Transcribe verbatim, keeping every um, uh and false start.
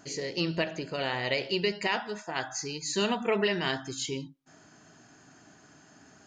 In particolare, i backup Fuzzy sono problematici.